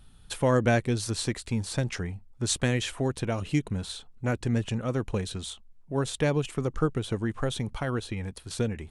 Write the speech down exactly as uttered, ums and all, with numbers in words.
As far back as the sixteenth century, the Spanish forts at Alhucemas, not to mention other places, were established for the purpose of repressing piracy in its vicinity.